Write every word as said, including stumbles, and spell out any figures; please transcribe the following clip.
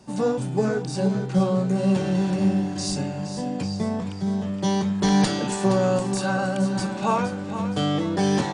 of words and promises, and for all time to part.